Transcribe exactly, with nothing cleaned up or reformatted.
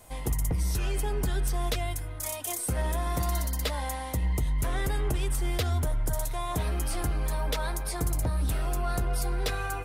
그 시선조차 결국 내게 sunlight 환한 빛으로 바꿔가. Want to know, want to know, you want to know.